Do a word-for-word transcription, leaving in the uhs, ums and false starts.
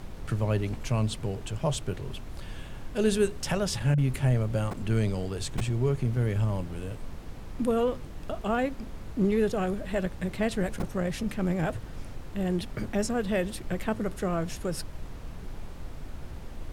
providing transport to hospitals. Elizabeth, tell us how you came about doing all this, because you're working very hard with it. Well, I knew that I had a, a cataract operation coming up, and as I'd had a couple of drives with